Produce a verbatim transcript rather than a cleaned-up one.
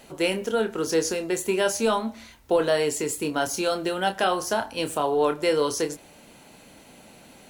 dentro del proceso de investigación por la desestimación de una causa en favor de dos ex